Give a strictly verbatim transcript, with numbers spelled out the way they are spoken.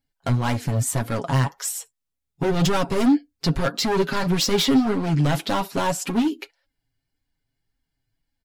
A Life in Several Acts. We will drop in to part two of the conversation where we left off last week.